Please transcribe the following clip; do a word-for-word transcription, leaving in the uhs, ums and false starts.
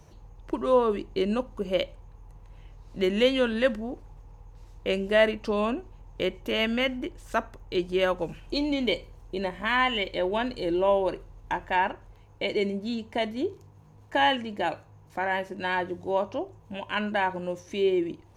puɗowi e nokku he de leñol lebu e ngari toon e temedde sappo e jeegom indi nde ina haale e won e lowre akar eɗen ji kadi kaldigal faransi naajo goto mo andaka no feewi